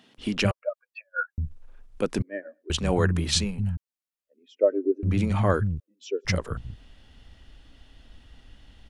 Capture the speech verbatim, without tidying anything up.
He jumped up in terror, but the mare was nowhere to be seen, and he started with a beating heart in search of her.